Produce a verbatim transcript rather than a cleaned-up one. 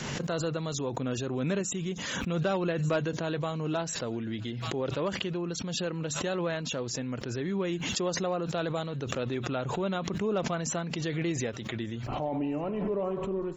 په تازه دمه ځواکونه ژر ونه رسیږي نو دا ولایت به د طالبانو لاس ته ولویږي. په ورته وخت کې د ولسمشر مرستیال ویان شاه حسین مرتضوي وایي چې وسلوالو طالبانو د پردیو په لارښوونه په ټول افغانستان کې جګړې زیاتې کړې دي. حامیان گروه تروریستی